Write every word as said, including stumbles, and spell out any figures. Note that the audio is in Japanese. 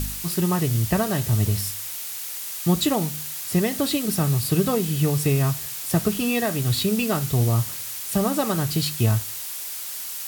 するまでに至らないためです。もちろん、セメントシングさんの鋭い批評性や作品選びの審美眼等は、様々な知識や